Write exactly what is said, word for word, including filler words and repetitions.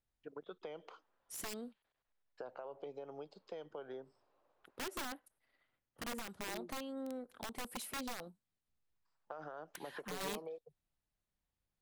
de muito tempo. Sim. Você acaba perdendo muito tempo ali. Pois é. Por exemplo, ontem, ontem eu fiz feijão. Aham, mas você cozinhou mesmo?